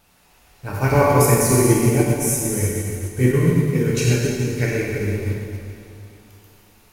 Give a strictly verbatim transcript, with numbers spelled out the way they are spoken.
Nafarroako zentzugintza zioen, Perun edo Txinatik ekarri ote dute.